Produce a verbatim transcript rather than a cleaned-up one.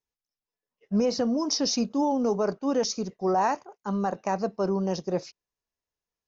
Més amunt se situa una obertura circular emmarcada per un esgrafiat.